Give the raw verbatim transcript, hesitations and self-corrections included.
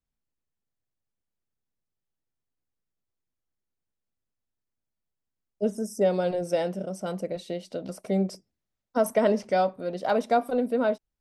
Das ist ja mal eine sehr interessante Geschichte. Das klingt fast gar nicht glaubwürdig. Aber ich glaube, von dem Film habe ich